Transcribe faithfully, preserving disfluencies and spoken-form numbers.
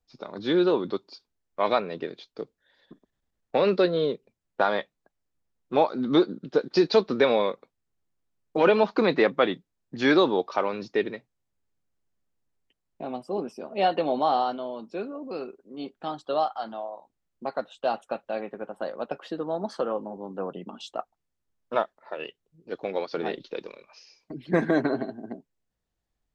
ちょっと柔道部どっちわかんないけど、ちょっと、本当にダメ。もう、ぶ、ちょ、ちょっとでも、俺も含めてやっぱり柔道部を軽んじてるね。いや、まあそうですよ。いや、でもまあ、あの、柔道部に関しては、あの、バカとして扱ってあげてください。私どももそれを望んでおりました。あ、はい。じゃあ今後もそれでいきたいと思います。はい